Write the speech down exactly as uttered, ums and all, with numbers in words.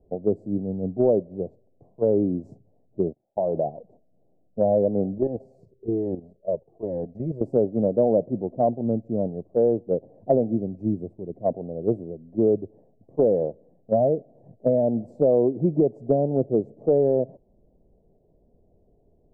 this evening, and boy, just praise his heart out, right? I mean, this is a prayer. Jesus says, you know, don't let people compliment you on your prayers, but I think even Jesus would have complimented. This is a good prayer, right? And so he gets done with his prayer,